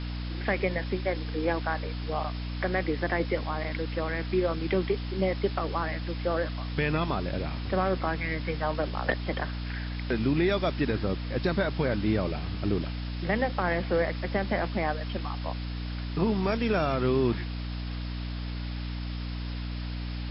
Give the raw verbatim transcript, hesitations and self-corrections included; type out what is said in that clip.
စိုက်ကနဲ့စီးတဲ့လူတွေရောက်ကနေပြီးတော့တနက်တွေစတိုက်ကျသွားတယ်လို့ပြောတယ်ပြီးတော့မိတို့တွေနဲ့တစ်ပေါက်သွားတယ်လို့ပြောတယ်ပေါ့ဘယ်နားမှာလဲအဲ့ဒါကျမတို့ပါခဲ့တဲ့စိန်ချောင်းဘက်မှာပဲဖြစ်တာလူလေးယောက်ကပြစ်တယ်ဆိုတော့အကြံဖက်အဖွဲ့ကလေးယောက်လားအဲ့လိုလားလက်နဲ့ပါတယ်ဆိုတော့အကြံဖက်အဖွဲ့ကပဲဖြစ်မှာပေါ့အခုမန္တလာတို့